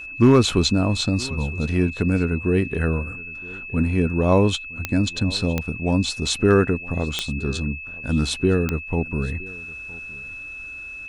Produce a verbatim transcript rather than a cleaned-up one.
Louis was now sensible that he had committed a great error when he had roused against himself at once the spirit of Protestantism and the spirit of popery.